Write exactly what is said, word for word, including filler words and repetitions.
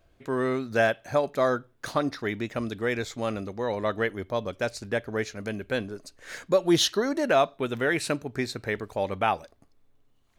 that helped our country become the greatest one in the world, our great republic. That's the Declaration of Independence. But we screwed it up with a very simple piece of paper called a ballot.